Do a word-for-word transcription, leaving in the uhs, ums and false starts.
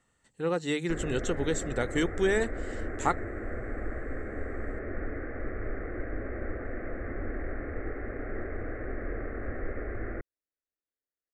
여러가지 얘기를 좀 여쭤보겠습니다. 교육부의 박